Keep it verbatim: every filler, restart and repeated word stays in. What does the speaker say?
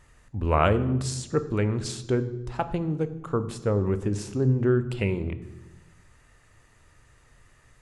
Blind Stripling stood tapping the curbstone with his slender cane.